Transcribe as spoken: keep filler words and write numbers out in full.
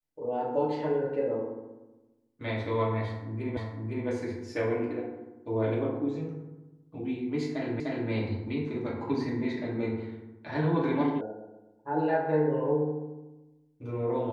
وهدوك حاجة كده اهو. ماشي، هو ماشي، اديني اديني بس ثواني كده. هو ليفركوزن ومش ألماني. مين في ليفركوزن مش ألماني؟ هل هو جريمالدو؟ هل اللاعب ده دوناروما؟ دوناروما.